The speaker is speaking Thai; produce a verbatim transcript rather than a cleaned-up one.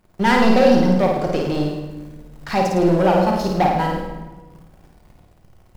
หน้านี้ก็เห็นทั้งตัวปกติดีใครจะไปรู้เราว่าเขาคิดแบบนั้น